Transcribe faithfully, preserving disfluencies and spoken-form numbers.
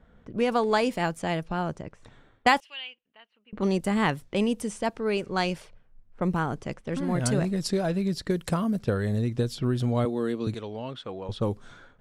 We have a life outside of politics. That's what I. That's what people need to have. They need to separate life from politics. There's yeah, more to I think it. It's, I think it's good commentary, and I think that's the reason why we're able to get along so well. So